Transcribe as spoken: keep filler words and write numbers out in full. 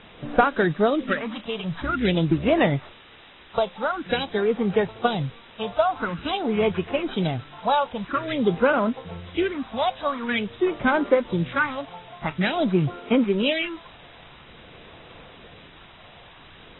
Soccer drone for educating children and beginners. But drone soccer isn't just fun. It's also highly educational. While controlling the drone, students naturally learn key concepts in science, technology, engineering,